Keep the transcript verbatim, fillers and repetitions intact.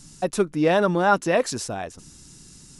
I took the animal out to exercise him.